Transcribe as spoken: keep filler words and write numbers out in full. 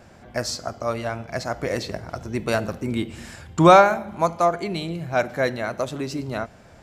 S atau yang S A B S ya, atau tipe yang tertinggi. Dua motor ini harganya atau selisihnya